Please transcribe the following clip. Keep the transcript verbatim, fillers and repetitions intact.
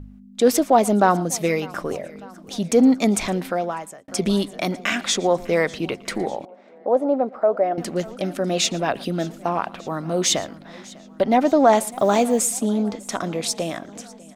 Joseph Weizenbaum was very clear. He didn't intend for ELIZA to be an actual therapeutic tool. It wasn't even programmed with information about human thought or emotion. But nevertheless, ELIZA seemed to understand.